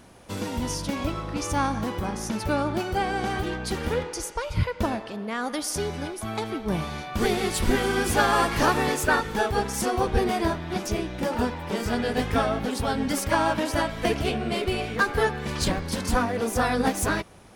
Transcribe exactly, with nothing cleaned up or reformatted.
Mister Hickory saw her blossoms growing there. He took root despite her bark, and now there's seedlings everywhere. Which proves our cover is not the book, so open it up and take a look, as under the covers one discovers that the king may be a crook. Chapter titles are like signs.